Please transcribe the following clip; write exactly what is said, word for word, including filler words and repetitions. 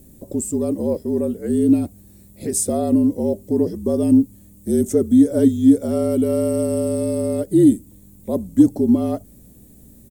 كسوغان أو حور العين حسان أو قروح بدن فبأي آلاء ربكما